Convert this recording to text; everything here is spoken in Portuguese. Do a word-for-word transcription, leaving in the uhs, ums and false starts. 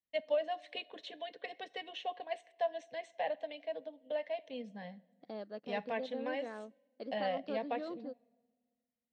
Depois eu fiquei curti muito, porque depois teve o show que eu mais estava na espera também, que era o do Black Eyed Peas, né. É, Black E a Eyed Peas é parte bem mais legal. Eles estavam é, e a todos parte juntos?